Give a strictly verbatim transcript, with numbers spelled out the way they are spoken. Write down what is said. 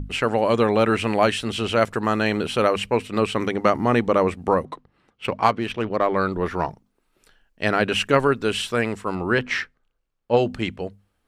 several other letters and licenses after my name that said I was supposed to know something about money, but I was broke. So obviously what I learned was wrong. And I discovered this thing from rich old people